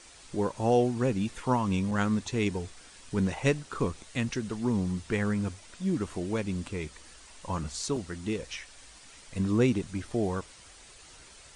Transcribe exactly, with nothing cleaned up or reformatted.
were already thronging round the table when the head cook entered the room bearing a beautiful wedding cake on a silver dish, and laid it before